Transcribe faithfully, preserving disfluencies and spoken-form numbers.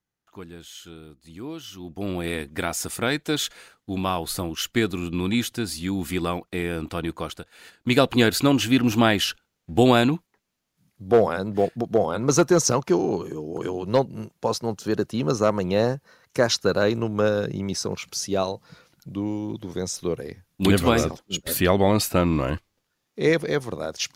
Escolhas de hoje, o bom é Graça Freitas, o mau são os Pedro Nunistas e o vilão é António Costa. Miguel Pinheiro, se não nos virmos mais, bom ano. Bom ano, bom, bom ano, mas atenção que eu, eu, eu não, posso não te ver a ti, mas amanhã cá estarei numa emissão especial do, do Vencedor. É. Muito é bem. Especial balanço de ano, não é? É, é verdade.